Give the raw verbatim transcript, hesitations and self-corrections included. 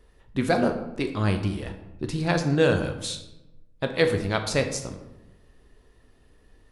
develop the idea that he has nerves and everything upsets them.